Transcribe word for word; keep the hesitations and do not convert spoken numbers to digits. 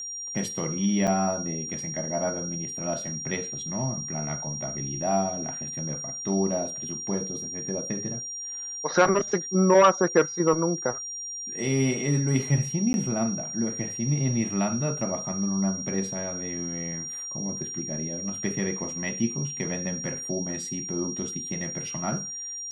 gestoría de, que se encargara de administrar las empresas, ¿no? En plan la contabilidad, la gestión de facturas, presupuestos, etcétera, etcétera. O sea, no, se- no has ejercido nunca. Eh, eh, lo ejercí en Irlanda, lo ejercí en en Irlanda trabajando en una empresa de, eh, ¿cómo te explicaría? Una especie de cosméticos que venden perfumes y productos de higiene personal.